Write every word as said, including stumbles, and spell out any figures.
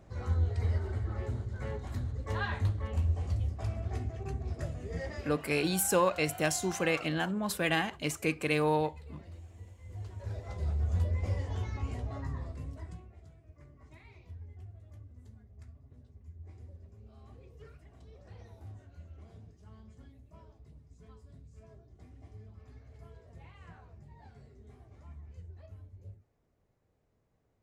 Lo que hizo este azufre en la atmósfera es que creó